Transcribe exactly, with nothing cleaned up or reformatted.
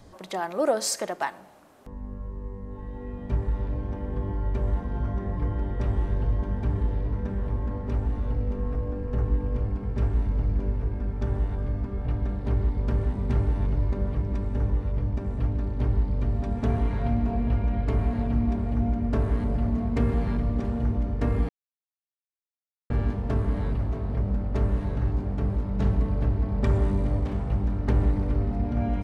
berjalan lurus ke depan.